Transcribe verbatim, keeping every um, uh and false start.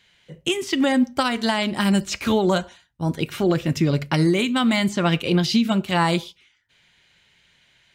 Instagram timeline aan het scrollen. Want ik volg natuurlijk alleen maar mensen waar ik energie van krijg.